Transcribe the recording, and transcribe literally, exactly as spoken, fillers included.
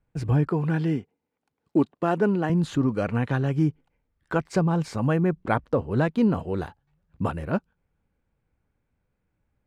भएको हुनाले उत्पादन लाइन सुरु गर्नका लागि कच्चा माल समयमै प्राप्त होला कि नहोला भनेर